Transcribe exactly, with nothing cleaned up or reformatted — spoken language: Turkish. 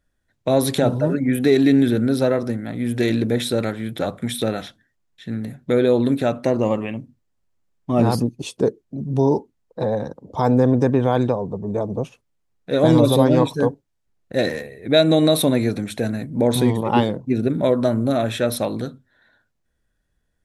Bazı Hı hı. kağıtlarda yüzde ellinin üzerinde zarardayım yani. yüzde elli beş zarar, yüzde altmış zarar. Şimdi böyle olduğum kağıtlar da var benim. Ya Maalesef. bir işte bu e, pandemide bir rally oldu biliyordur. E Ben o ondan zaman sonra işte yoktum. e, ben de ondan sonra girdim işte hani borsa Hmm, yükseldi aynen. girdim. Oradan da aşağı saldı.